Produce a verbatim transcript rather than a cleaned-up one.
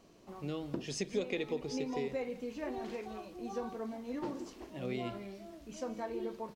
Non, je ne sais plus à quelle époque c'était. Mon père était jeune, ils ont promené l'ours. Ah oui. Ils sont allés le porter.